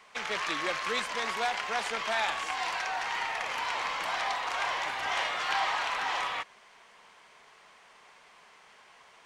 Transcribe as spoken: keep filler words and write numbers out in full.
fifty. You have three spins left. Press or pass.